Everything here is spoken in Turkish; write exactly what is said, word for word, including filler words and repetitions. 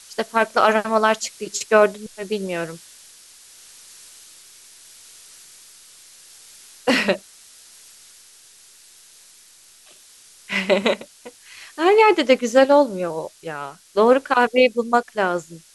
İşte farklı aromalar çıktı. Hiç gördün mü bilmiyorum. Her yerde de güzel olmuyor o ya. Doğru kahveyi bulmak lazım.